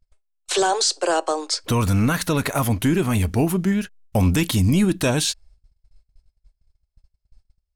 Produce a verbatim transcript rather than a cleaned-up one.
Vlaams-Brabant. Door de nachtelijke avonturen van je bovenbuur ontdek je nieuwe thuis